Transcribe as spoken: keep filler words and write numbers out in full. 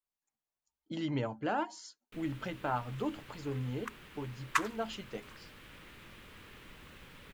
Il y met en place ou il prépare d'autres prisonniers au diplôme d'architecte.